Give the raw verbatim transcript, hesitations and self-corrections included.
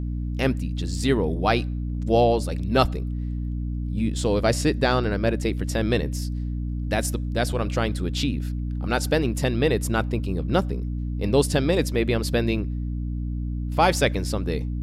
Empty, just zero, white walls, like nothing. You so if I sit down and I meditate for ten minutes, that's the that's what I'm trying to achieve. I'm not spending ten minutes not thinking of nothing. In those ten minutes, maybe I'm spending five seconds someday